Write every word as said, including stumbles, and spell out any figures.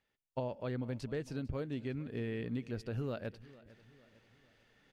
Og, og jeg må vende tilbage til den pointe igen, øh, Niklas, der hedder, at